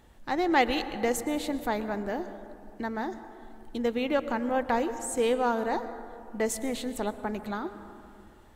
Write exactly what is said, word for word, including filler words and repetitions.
அதே மாதிரி destination file வந்து நம்ம இந்த வீடியோ கன்வெர்ட் ஆகி சேவ் ஆகிற டெஸ்டினேஷன் செலக்ட் பண்ணிக்கலாம்.